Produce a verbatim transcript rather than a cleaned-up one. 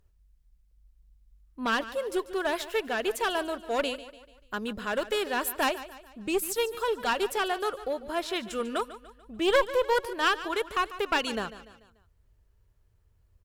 মার্কিন যুক্তরাষ্ট্রে গাড়ি চালানোর পরে আমি ভারতের রাস্তায় বিশৃঙ্খল গাড়ি চালানোর অভ্যাসের জন্য বিরক্তিবোধ না করে থাকতে পারি না।